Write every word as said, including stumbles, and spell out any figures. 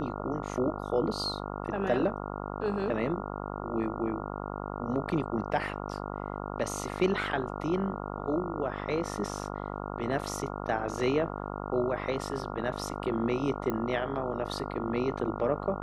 يكون فوق خالص في تمام. التلة، مهم. تمام، و... و... وممكن يكون تحت، بس في الحالتين هو حاسس بنفس التعزية، هو حاسس بنفس كمية النعمة ونفس كمية البركة